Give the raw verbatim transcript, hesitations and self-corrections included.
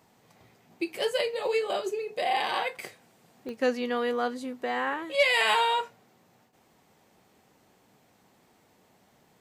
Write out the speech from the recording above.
Because I know he loves me back. Because you know he loves you back? Yeah.